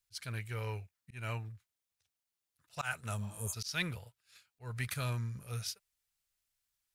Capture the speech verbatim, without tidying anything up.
It's going to go, you know, platinum as a single or become a